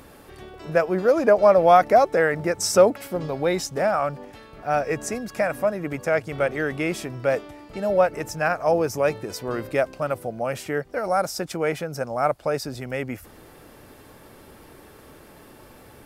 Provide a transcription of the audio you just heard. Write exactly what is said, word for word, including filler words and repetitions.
that we really don't want to walk out there and get soaked from the waist down. Uh, it seems kind of funny to be talking about irrigation, but you know what? It's not always like this where we've got plentiful moisture. There are a lot of situations and a lot of places you may be